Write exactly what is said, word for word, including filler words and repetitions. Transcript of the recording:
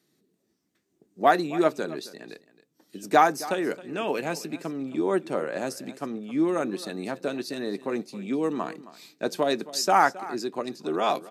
Why do you have to understand it? It's God's Torah. No, it has to become your Torah. It has to become your understanding. You have to understand it according to your mind. That's why the Psak is according to the Rav.